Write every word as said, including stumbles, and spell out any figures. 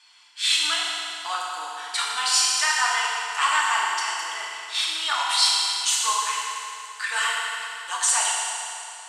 힘을 얻고 정말 십자가를 따라가는 자들은 힘이 없이 죽어가는 그러한 역사를